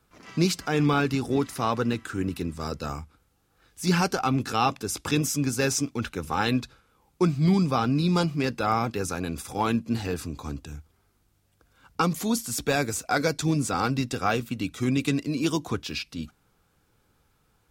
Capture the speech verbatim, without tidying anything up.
Nicht einmal die rotfarbene Königin war da. Sie hatte am Grab des Prinzen gesessen und geweint, und nun war niemand mehr da, der seinen Freunden helfen konnte. Am Fuß des Berges Agathun sahen die drei, wie die Königin in ihre Kutsche stieg.